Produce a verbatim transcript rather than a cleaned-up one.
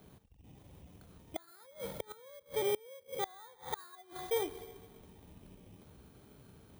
One, two, three, four, five, six.